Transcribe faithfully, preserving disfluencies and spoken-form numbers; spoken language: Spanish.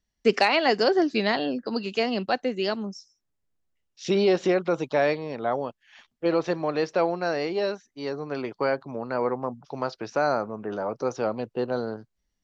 Se caen las dos al final, como que quedan empates, digamos. Sí, es cierto, se caen en el agua, pero se molesta una de ellas y es donde le juega como una broma un poco más pesada, donde la otra se va a meter al,